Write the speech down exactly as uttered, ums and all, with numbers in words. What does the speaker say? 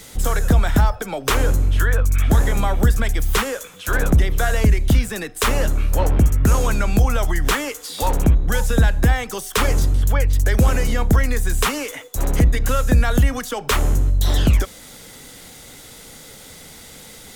Told her come and hop in my whip. Drip. Working my wrist, make it flip. Drip. Gave valet the keys and the tip. Whoa. Blowing the moolah, we rich. Whoa. Real till I die, ain't gon' switch. Switch. They want a young brain, this is it. Hit the club, then I leave with your b-